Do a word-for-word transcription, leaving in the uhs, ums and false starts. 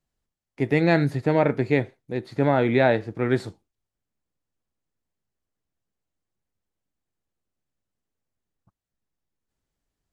Que tengan sistema R P G, de sistema de habilidades, de progreso.